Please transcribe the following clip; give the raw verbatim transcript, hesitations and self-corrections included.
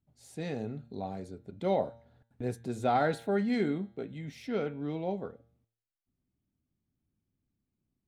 Sin lies at the door. This desires for you, but you should rule over it.